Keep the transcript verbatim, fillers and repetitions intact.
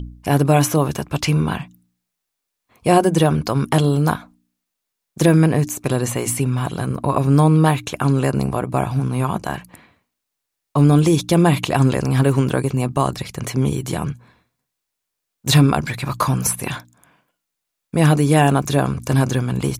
Jag hade bara sovit ett par timmar. Jag hade drömt om Elna. Drömmen utspelade sig i simhallen och av någon märklig anledning var det bara hon och jag där. Av någon lika märklig anledning hade hon dragit ner baddräkten till midjan. Drömmar brukar vara konstiga. Men jag hade gärna drömt den här drömmen lite